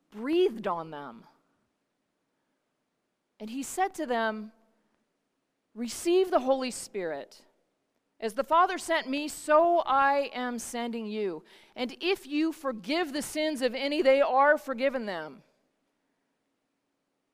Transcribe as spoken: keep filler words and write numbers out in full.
breathed on them. And he said to them, receive the Holy Spirit. As the Father sent me, so I am sending you. And if you forgive the sins of any, they are forgiven them.